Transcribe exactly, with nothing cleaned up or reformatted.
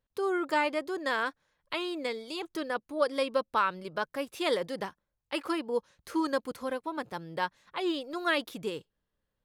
Tour guide ꯑꯗꯨꯅ ꯑꯩꯅ ꯂꯦꯞꯇꯨꯅ ꯄꯣꯠ ꯂꯩꯕ ꯄꯥꯝꯂꯤꯕ ꯀꯩꯊꯦꯜ ꯑꯗꯨꯗ ꯑꯩꯈꯣꯏꯕꯨ ꯊꯨꯅ ꯄꯨꯊꯣꯔꯛꯄ ꯃꯇꯝꯗ ꯑꯩ ꯅꯨꯡꯉꯥꯏꯈꯤꯗꯦ ꯫